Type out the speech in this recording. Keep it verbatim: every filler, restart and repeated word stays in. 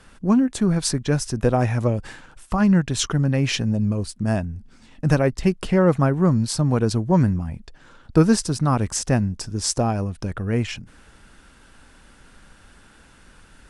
One or two have suggested that I have a finer discrimination than most men, and that I take care of my room somewhat as a woman might, though this does not extend to the style of decoration.